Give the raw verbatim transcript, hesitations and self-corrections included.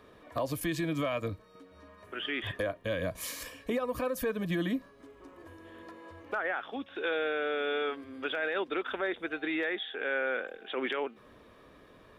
Als een vis in het water. Precies. Ja, ja, ja. Hey Jan, hoe gaat het verder met jullie? Nou ja, goed. Uh, we zijn heel druk geweest met de drie J's. Uh, sowieso